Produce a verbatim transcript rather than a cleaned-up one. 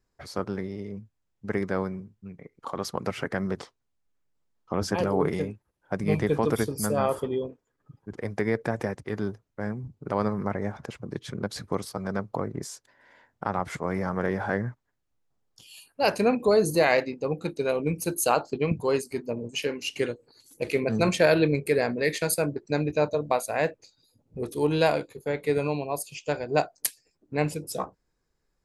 حصل لي بريك داون، خلاص ما اقدرش اكمل. خلاص اللي عادي، هو ممكن ايه، هتجيلي ممكن فترة تفصل ان انا ساعة في اليوم. الانتاجية بتاعتي هتقل، فاهم؟ لو انا ما ريحتش، ما اديتش لنفسي فرصة ان انام كويس، العب شوية، اعمل اي حاجة. لا، تنام كويس دي عادي، انت ممكن تنام، لو نمت ست ساعات في اليوم كويس جدا، مفيش اي مشكله. لكن ما مم. تنامش اقل من كده، يعني ما تلاقيش مثلا بتنام لي تلات اربع ساعات وتقول لا كفايه كده نوم انا اصحى اشتغل، لا. نام ست ساعات.